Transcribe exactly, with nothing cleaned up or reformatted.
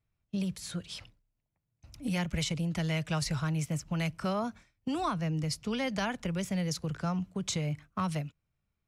lipsuri. Iar președintele Klaus Iohannis ne spune că nu avem destule, dar trebuie să ne descurcăm cu ce avem.